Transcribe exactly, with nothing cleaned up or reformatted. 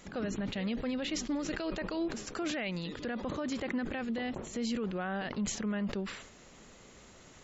znaczenie, ponieważ jest muzyką taką z korzeni, która pochodzi tak naprawdę ze źródła instrumentów